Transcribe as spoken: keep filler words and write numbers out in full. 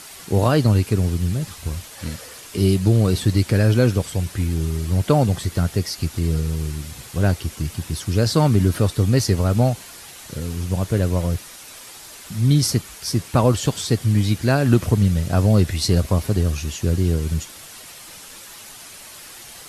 aux rails dans lesquels on veut nous mettre, quoi. Mmh. Et bon, et ce décalage-là, je le ressens depuis euh, longtemps, donc c'était un texte qui était, euh, voilà, qui était, qui était sous-jacent, mais le First of May, c'est vraiment, euh, je me rappelle avoir euh, mis cette, cette parole sur cette musique-là le premier mai, avant, et puis c'est la première fois d'ailleurs que je suis allé, euh,